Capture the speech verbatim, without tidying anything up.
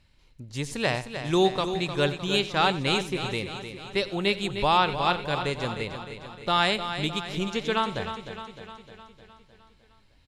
जिसलै लोक अपनी गलतियें शा नेईं सिखदे न ते उ'नें गी बार-बार करदे जंदे न तां एह् मिगी खिंझ चढ़ांदा ऐ।